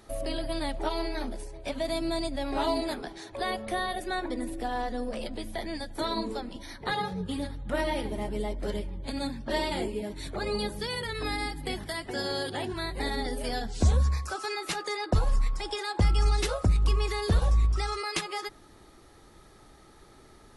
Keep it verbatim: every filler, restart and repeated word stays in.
We looking like phone numbers. If it ain't money, then wrong number. Black card is my business card. The way it be setting the tone for me. I don't need a brag, but I be like, put it in the bag, yeah. When you see them racks, they stacked up like my ass, yeah. Shoes, go from the south to the booth. Make it all back in one loop. Give me the loot. Never mind, I got it.